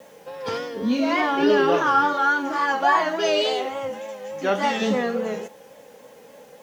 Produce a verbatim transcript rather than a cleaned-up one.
You don't know how long have I waited to touch your lips.